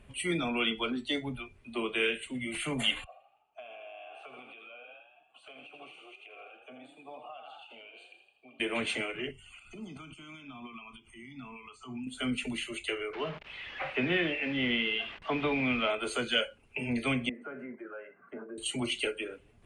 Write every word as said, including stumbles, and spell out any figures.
去年罗里我们结果都都的出有数据，呃，所以就是生活熟悉了，这边送到他亲人，这种亲人，你都就因拿了那么的培育拿了，生生活熟悉的了，现在你碰到了的啥子，你从经济的来，现在生活熟悉的。